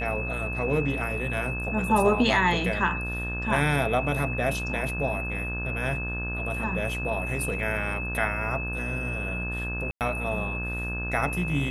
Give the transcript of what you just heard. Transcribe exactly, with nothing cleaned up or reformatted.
L เอ่อ Power บี ไอ ด้วยนะของ Microsoft Power บี ไอ โปรแกรมค่ะอ่าแล้วมาทำ dash dashboard ไงใช่ไหมเอามาทำ dashboard ให้สวยงามกราฟอ่าเอ่อกราฟที่ดี